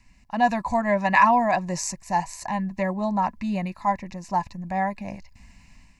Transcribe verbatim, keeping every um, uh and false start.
Another quarter of an hour of this success, and there will not be any cartridges left in the barricade.